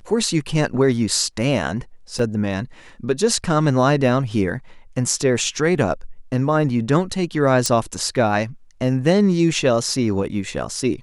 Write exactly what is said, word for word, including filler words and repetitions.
"Of course you can't where you stand," said the man, "but just come and lie down here and stare straight up, and mind you don't take your eyes off the sky, and then you shall see what you shall see."